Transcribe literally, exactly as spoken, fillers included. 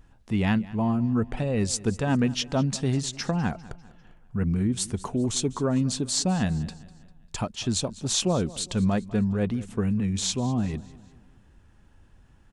The antlion repairs the damage done to his trap, removes the coarser grains of sand, touches up the slopes to make them ready for a new slide.